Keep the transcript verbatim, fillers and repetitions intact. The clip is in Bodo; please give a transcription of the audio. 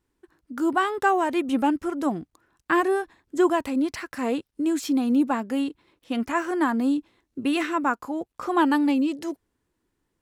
गोबां गावारि बिबानफोर दं आरो जौगाथायनि थाखाय नेवसिनायनि बागै हेंथा होनानै बे हाबाखौ खोमानांनायनि दुखु।